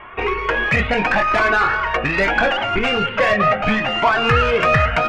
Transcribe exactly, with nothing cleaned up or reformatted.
किशन खटाना लेखक भीमसेन दीवानी।